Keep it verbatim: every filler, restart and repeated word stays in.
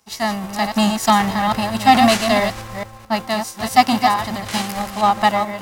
some techniques on how to paint. We tried to make their, like the, the second half to their painting look a lot better.